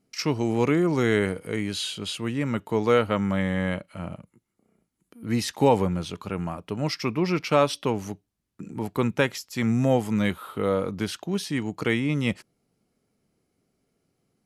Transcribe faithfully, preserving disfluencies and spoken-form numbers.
Що говорили із своїми колегами, військовими, зокрема, тому що дуже часто в, в контексті мовних дискусій в Україні